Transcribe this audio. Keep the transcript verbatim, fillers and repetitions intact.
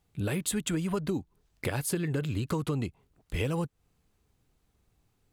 Light switch వెయ్యవద్దు. Gas cylinder leak అవుతోంది, పేలవ